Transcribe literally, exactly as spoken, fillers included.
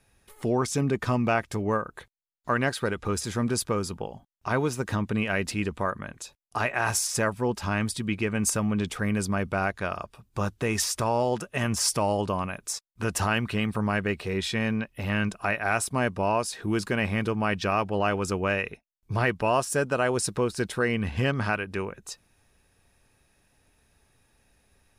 Force him to come back to work. Our next Reddit post is from Disposable. I was the company I T department. I asked several times to be given someone to train as my backup, but they stalled and stalled on it. The time came for my vacation, and I asked my boss who was going to handle my job while I was away. My boss said that I was supposed to train him how to do it.